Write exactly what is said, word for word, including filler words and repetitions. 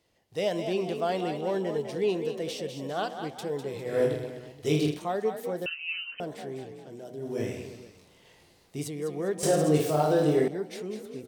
Then, being divinely warned in a dream that they should not return to Herod, they departed for their country another way. These are your words, Heavenly Father. They are your truth. We